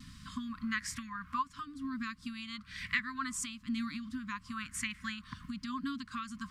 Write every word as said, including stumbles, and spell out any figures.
home next door. Both homes were evacuated. Everyone is safe, and they were able to evacuate safely. We don't know the cause of the